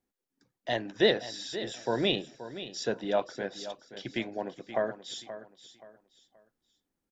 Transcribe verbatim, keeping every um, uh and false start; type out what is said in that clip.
"And this is for me," said the alchemist, keeping one of the parts.